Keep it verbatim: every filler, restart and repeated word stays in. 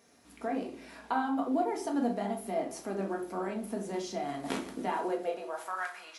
Great. Um, what are some of the benefits for the referring physician that would maybe refer a patient